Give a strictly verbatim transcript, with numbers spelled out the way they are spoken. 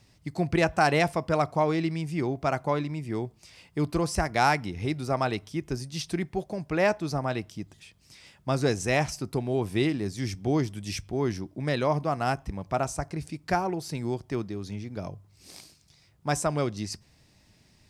e cumpri a tarefa pela qual ele me enviou, para a qual ele me enviou. Eu trouxe Agag, rei dos amalequitas, e destruí por completo os amalequitas. Mas o exército tomou ovelhas e os bois do despojo, o melhor do anátema, para sacrificá-lo ao Senhor teu Deus em Gilgal. Mas Samuel disse,